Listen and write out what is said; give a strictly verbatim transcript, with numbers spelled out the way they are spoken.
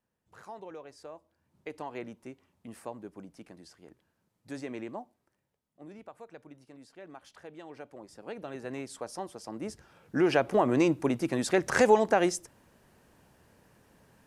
prendre leur essor est en réalité une forme de politique industrielle. Deuxième élément, on nous dit parfois que la politique industrielle marche très bien au Japon. Et c'est vrai que dans les années soixante soixante-dix, le Japon a mené une politique industrielle très volontariste.